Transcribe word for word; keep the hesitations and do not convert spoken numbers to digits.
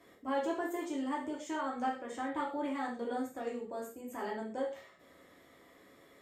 भाजपचे जिल्हाध्यक्ष आमदार प्रशांत ठाकूर हे आंदोलन स्थळी उपस्थित झाल्यानंतर